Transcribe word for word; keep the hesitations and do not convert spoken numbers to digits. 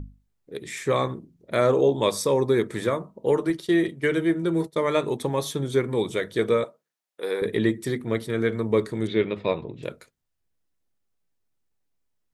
E, Şu an eğer olmazsa orada yapacağım. Oradaki görevim de muhtemelen otomasyon üzerine olacak ya da e, elektrik makinelerinin bakımı üzerine falan olacak.